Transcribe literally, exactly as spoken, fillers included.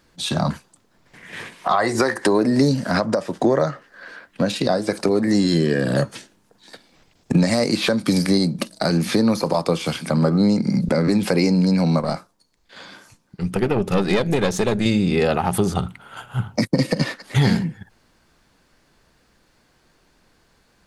ماشي يا عم. عايزك تقول لي، هبدأ في الكورة. ماشي، عايزك تقول لي آه، النهائي الشامبيونز ليج ألفين وسبعتاشر كان ما بين ما بين فريقين، مين هم بقى؟ انت كده بتهزر يا ابني، الاسئله دي انا حافظها.